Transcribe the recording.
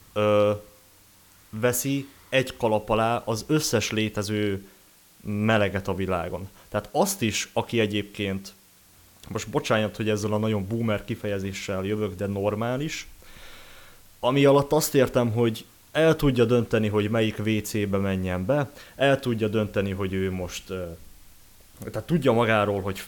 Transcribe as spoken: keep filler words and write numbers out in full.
ö, veszi egy kalap alá az összes létező meleget a világon. Tehát azt is, aki egyébként, most bocsánat, hogy ezzel a nagyon boomer kifejezéssel jövök, de normális, ami alatt azt értem, hogy el tudja dönteni, hogy melyik vé cébe menjen be, el tudja dönteni, hogy ő most, tehát tudja magáról, hogy